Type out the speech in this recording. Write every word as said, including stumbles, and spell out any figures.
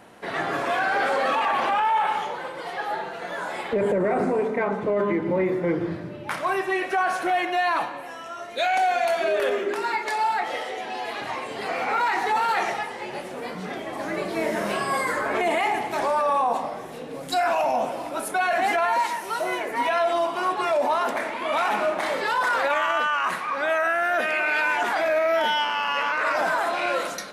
If the wrestlers come toward you, please move. What do you think of Josh Crane now? Yay! Come on, Josh! Come on, Josh! Oh! Oh! What's the matter, Josh? You got a little boo-boo, huh? Huh?